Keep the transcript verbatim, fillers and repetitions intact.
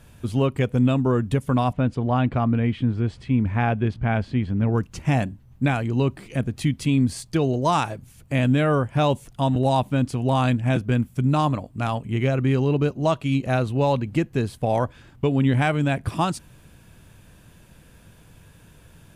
Let's look at the number of different offensive line combinations this team had this past season. There were ten. Now, you look at the two teams still alive, and their health on the offensive line has been phenomenal. Now, you got to be a little bit lucky as well to get this far, but when you're having that constant